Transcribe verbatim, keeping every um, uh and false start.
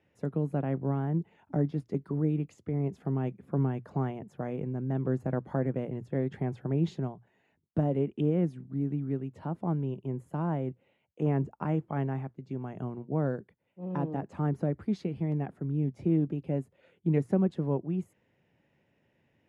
circles that I run are just a great experience for my for my clients, right? And the members that are part of it, and it's very transformational. But it is really, really tough on me inside, and I find I have to do my own work mm. at that time. So I appreciate hearing that from you too, because you know so much of what we